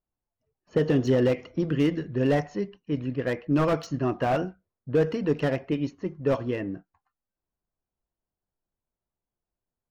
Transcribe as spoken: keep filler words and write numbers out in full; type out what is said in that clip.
C'est un dialecte hybride de l'attique et du grec nord-occidental, doté de caractéristiques doriennes.